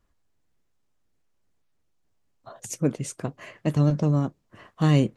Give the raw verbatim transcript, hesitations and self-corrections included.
あ、そうですか。あ、たまたま。はい。